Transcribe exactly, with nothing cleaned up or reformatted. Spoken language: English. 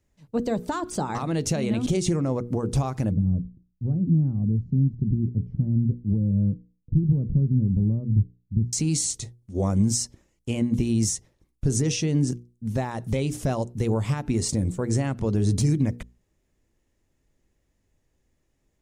what their thoughts are. I'm going to tell you, you know? And in case you don't know what we're talking about, right now there seems to be a trend where people are posing their beloved deceased ones in these positions that they felt they were happiest in. For example, there's a dude in a